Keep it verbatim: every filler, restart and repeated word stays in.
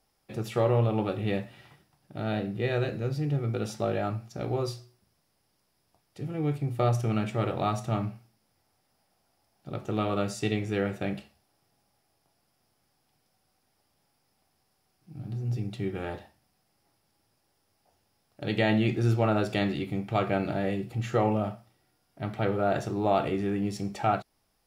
to throttle a little bit here. Uh, yeah, that does seem to have a bit of slowdown. So it was definitely working faster when I tried it last time. I'll have to lower those settings there, I think. It doesn't seem too bad. And again, you, this is one of those games that you can plug in a controller and play with that. It's a lot easier than using touch.